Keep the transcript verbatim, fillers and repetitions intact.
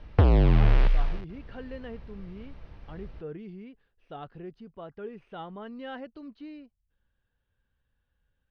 काहीही खाल्ले नाही तुम्ही आणि तरीही साखरेची पातळी सामान्य आहे तुमची.